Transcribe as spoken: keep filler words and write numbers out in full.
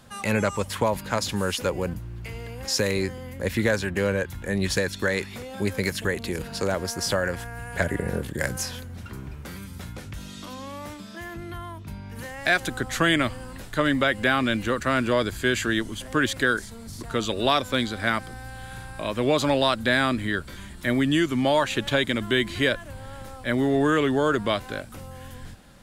ended up with twelve customers that would say, if you guys are doing it and you say it's great, we think it's great too. So that was the start of Patagonia River Guides. After Katrina, coming back down to enjoy, try and enjoy the fishery, it was pretty scary because a lot of things had happened. Uh, there wasn't a lot down here, and we knew the marsh had taken a big hit, and we were really worried about that.